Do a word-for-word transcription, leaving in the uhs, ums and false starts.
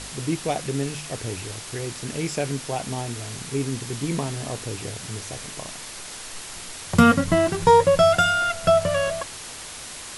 The B-flat diminished arpeggio creates an A seven flat nine ring, leading to the D minor arpeggio in the second bar.